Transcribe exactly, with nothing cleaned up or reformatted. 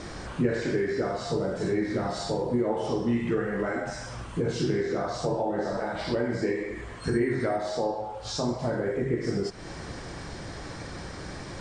yesterday's gospel and today's gospel. We also read during Lent. Yesterday's gospel always on Ash Wednesday. Today's gospel, sometime I think it's in the